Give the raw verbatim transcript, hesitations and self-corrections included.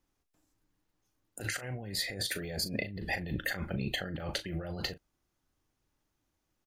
The tramway's history as an independent company turned out to be relatively